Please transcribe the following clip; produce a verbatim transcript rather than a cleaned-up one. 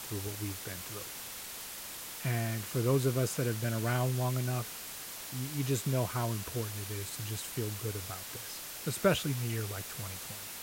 through what we've been through. And for those of us that have been around long enough, you, you just know how important it is to just feel good about this, especially in a year like twenty twenty.